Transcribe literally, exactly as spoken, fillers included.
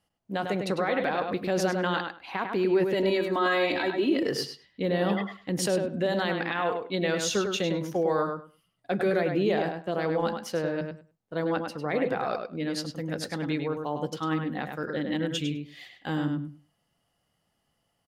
nothing to write about because I'm not happy with any of my ideas, you know? And so then I'm out, you know, searching for a good idea that I want to, that I want to write about, you know, something that's going to be worth all the time and effort and energy. Um,